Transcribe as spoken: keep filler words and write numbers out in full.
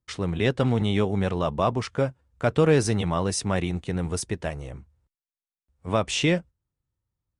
Прошлым летом у нее умерла бабушка, которая занималась Маринкиным воспитанием. Вообще,